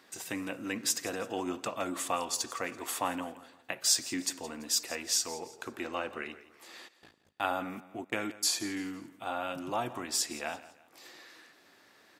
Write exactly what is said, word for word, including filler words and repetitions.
the thing that links together all your .o files to create your final executable in this case, or it could be a library. Um, we'll go to uh, libraries here.